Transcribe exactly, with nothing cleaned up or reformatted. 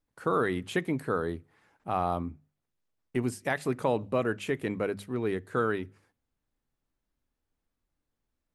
curry, chicken curry. Um, it was actually called butter chicken, but it's really a curry.